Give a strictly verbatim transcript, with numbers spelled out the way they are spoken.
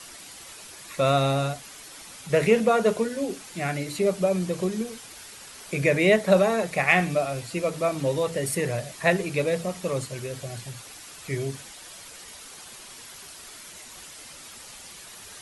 ف ده غير بقى ده كله، يعني سيبك بقى من ده كله، ايجابياتها بقى كعام بقى، سيبك بقى من موضوع تاثيرها، هل ايجابياتها اكتر ولا سلبياتها مثلا؟ شوف.